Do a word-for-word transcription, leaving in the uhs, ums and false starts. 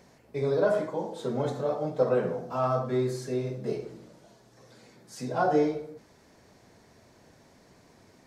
En el gráfico se muestra un terreno A, B, C, D. Si A D